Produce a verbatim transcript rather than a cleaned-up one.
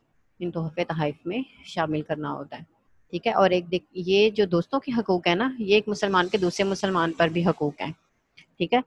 इन तोहफे तहाइफ में शामिल करना होता है, ठीक है। और एक देख ये जो दोस्तों के हकूक़ है ना, ये एक मुसलमान के दूसरे मुसलमान पर भी हकूक़ हैं, ठीक है।